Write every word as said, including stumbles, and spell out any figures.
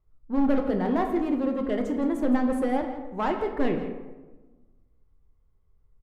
உங்களுக்கு நல்லாசிரியர் விருது கிடைச்சதுன்னு சொன்னாங்க சார், வாழ்த்துக்கள்.